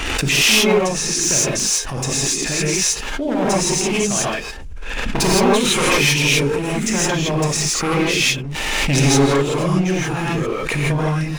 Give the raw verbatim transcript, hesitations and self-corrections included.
to share artistic sense, artistic taste, or artistic insight. To Lawrence's relationship with the intelligent artist's creation is his work of unusual handwork and combine